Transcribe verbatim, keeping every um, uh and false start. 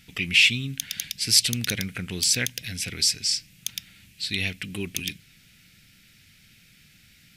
local machine, system, current control set, and services. So you have to go to